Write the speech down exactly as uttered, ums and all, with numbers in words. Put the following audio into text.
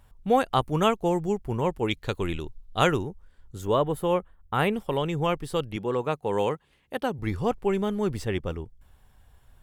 মই আপোনাৰ কৰবোৰ পুনৰ পৰীক্ষা কৰিলো আৰু যোৱা বছৰ আইন সলনি হোৱাৰ পিছত দিব লগা কৰৰ এটা বৃহৎ পৰিমাণ মই বিচাৰি পালোঁ।